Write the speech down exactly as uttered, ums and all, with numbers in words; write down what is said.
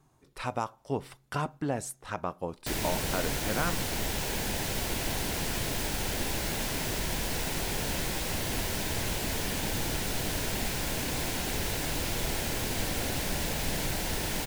توقف قبل از طبقات آخر هرم